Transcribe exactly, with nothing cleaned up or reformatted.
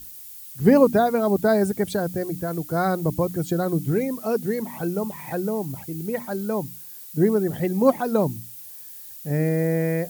גבירותיי ורבותיי, איזה כיף שאתם איתנו כאן בפודקאסט שלנו Dream a Dream, חלום חלום, חלמי חלום, Dream a Dream, חלמו חלום. Uh,